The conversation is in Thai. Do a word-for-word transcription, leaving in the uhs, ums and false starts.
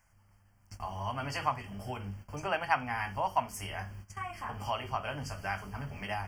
อ๋อมันไม่ใช่ความผิดของคุณคุณก็เลยไม่ทำงานเพราะว่าคอมเสียใช่ค่ะผมขอรีพอร์ตไปแล้วหนึ่งสัปดาห์คุณทำให้ผมไม่ได้